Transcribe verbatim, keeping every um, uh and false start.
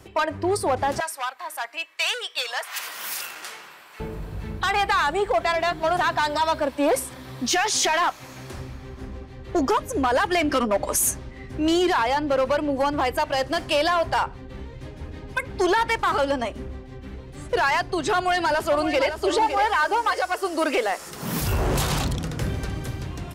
पण तू स्वतःच्या स्वार्थासाठी तेही केलंस आणि आता आम्ही खोटारड्यात म्हणून हा कांगावा करतेस. Just shut up. उगाच मला ब्लेम करू नकोस. मी रायांबरोबर मूव्ह ऑन व्हायचा प्रयत्न केला होता पण तुला ते पाहवलं नाही. राया तुझ्यामुळे मला सोडून गेले. तुझ्यामुळे राघव माझ्यापासून दूर गेलाय.